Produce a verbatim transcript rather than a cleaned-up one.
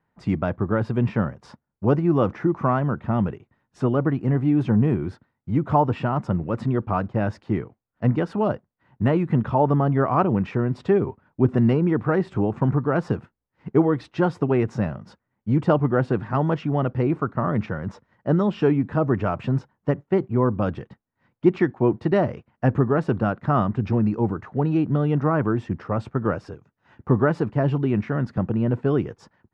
To you by Progressive Insurance. Whether you love true crime or comedy, celebrity interviews or news, you call the shots on what's in your podcast queue. And guess what? Now you can call them on your auto insurance too with the Name Your Price tool from Progressive. It works just the way it sounds. You tell Progressive how much you want to pay for car insurance, and they'll show you coverage options that fit your budget. Get your quote today at Progressive dot com to join the over twenty-eight million drivers who trust Progressive. Progressive Casualty Insurance Company and Affiliates.